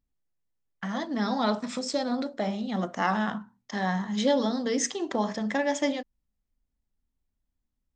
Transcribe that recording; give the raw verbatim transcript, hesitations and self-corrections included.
Ah, não, ela tá funcionando bem, ela tá, tá gelando, é isso que importa, eu não quero gastar dinheiro.